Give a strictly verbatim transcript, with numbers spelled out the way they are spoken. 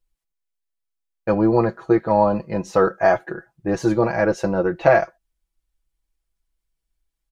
and we want to click on Insert After. This is going to add us another tab.